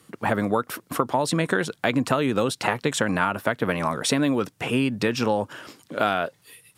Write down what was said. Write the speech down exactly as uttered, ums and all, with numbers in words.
having worked for policymakers, I can tell you those tactics are not effective any longer. Same thing with paid digital uh